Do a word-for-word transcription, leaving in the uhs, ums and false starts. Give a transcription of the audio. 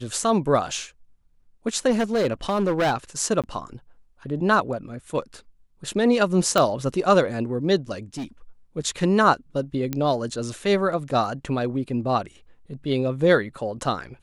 of some brush, which they had laid upon the raft to sit upon, I did not wet my foot, which many of themselves at the other end were mid-leg deep, which cannot but be acknowledged as a favor of God to my weakened body, it being a very cold time.